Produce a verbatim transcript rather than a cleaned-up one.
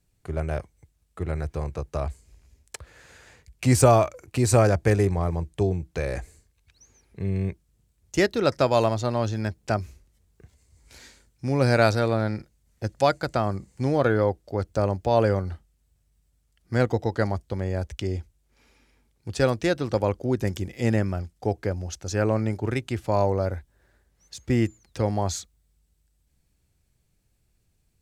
kyllä ne, kyllä ne ton, tota, kisa, kisa- ja pelimaailman tuntee. Mm. Tietyllä tavalla mä sanoisin, että mulle herää sellainen, että vaikka tää on nuori joukkue, että täällä on paljon melko kokemattomia jätkiä, mutta siellä on tietyllä tavalla kuitenkin enemmän kokemusta. Siellä on niinku Ricky Fowler, Speed Thomas,